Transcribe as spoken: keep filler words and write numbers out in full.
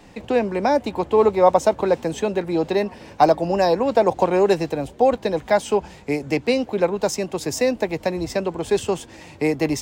Esto es emblemático, todo lo que va a pasar con la extensión del biotren a la comuna de Lota, los corredores de transporte, en el caso eh, de Penco y la ruta ciento sesenta, que están iniciando procesos eh, de licitación.